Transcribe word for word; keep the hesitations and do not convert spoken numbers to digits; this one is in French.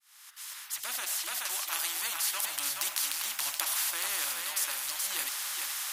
C'est pas facile pour arriver à une sorte d'équilibre parfait dans sa vie.